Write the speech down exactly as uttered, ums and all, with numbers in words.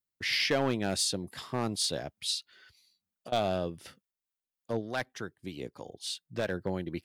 showing us some concepts of electric vehicles that are going to be